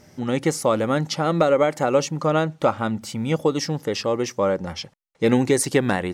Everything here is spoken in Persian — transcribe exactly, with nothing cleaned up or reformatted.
اونایی که سالمن چند برابر تلاش میکنن تا هم تیمی خودشون فشار بهش وارد نشه. یعنی اون کسی که مریض